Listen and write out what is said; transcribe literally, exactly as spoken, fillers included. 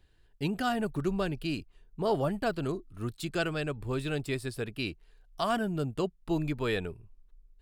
ఇంకా ఆయన కుటుంబానికి మా వంటతను రుచికరమైన భోజనం చేసేసరికి ఆనందంతో పొంగిపోయాను.